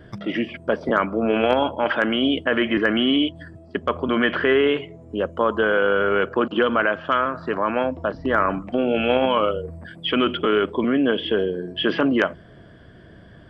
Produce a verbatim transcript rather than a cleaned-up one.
C'est juste passer un bon moment en famille, avec des amis. C'est pas chronométré, il n'y a pas de podium à la fin. C'est vraiment passer un bon moment euh, sur notre commune ce, ce samedi-là.